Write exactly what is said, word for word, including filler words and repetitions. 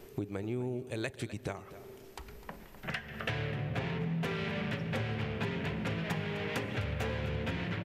with my new electric guitar.